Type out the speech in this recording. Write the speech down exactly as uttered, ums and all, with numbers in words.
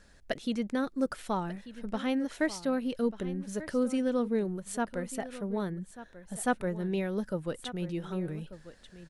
But he did not look far, for behind the first door he opened was a cozy little room with supper set for one, a supper the mere look of which made you hungry.